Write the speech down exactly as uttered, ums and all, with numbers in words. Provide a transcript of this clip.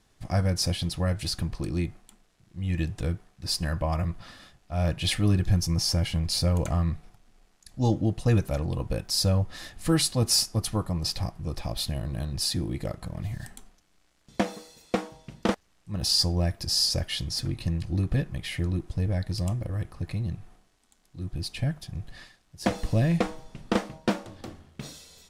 I've had sessions where I've just completely muted the, the snare bottom. Uh, it just really depends on the session. So um, we'll we'll play with that a little bit. So first, let's let's work on this top the top snare and, and see what we got going here. I'm going to select a section so we can loop it. Make sure loop playback is on by right-clicking, and loop is checked. And let's hit play.